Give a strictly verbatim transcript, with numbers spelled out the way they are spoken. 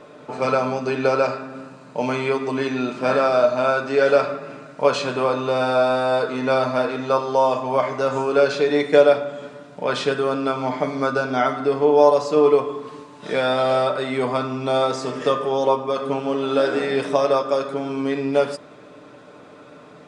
فلا مضل له ومن يضلل فلا هادي له وأشهد أن لا إله إلا الله وحده لا شريك له وأشهد أن محمدا عبده ورسوله يا أيها الناس اتقوا ربكم الذي خلقكم من نفس